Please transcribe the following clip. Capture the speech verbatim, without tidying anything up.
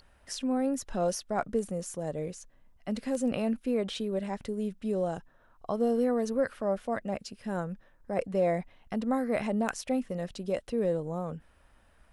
Next morning's post brought business letters, and Cousin Ann feared she would have to leave Beulah, although there was work for a fortnight to come, right there, and Margaret had not strength enough to get through it alone.